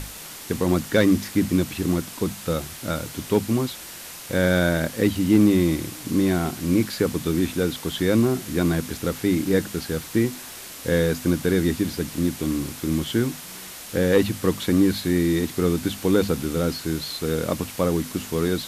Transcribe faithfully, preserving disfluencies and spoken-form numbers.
και πραγματικά ενισχύει την επιχειρηματικότητα ε, του τόπου μας. Ε, έχει γίνει μια νήξη από το δύο χιλιάδες είκοσι ένα για να επιστραφεί η έκταση αυτή ε, στην εταιρεία διαχείρισης ακινήτων του Δημοσίου. Ε, έχει προξενήσει, έχει περιοδοτήσει πολλές αντιδράσεις ε, από τους παραγωγικούς φορείς